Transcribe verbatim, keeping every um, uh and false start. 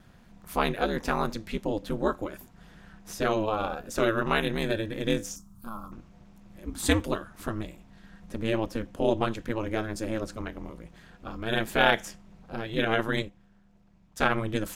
find other talented people to work with. So, uh, so it reminded me that it, it is um, simpler for me to be able to pull a bunch of people together and say, hey, let's go make a movie. Um, and in fact, uh, you know, every time we do the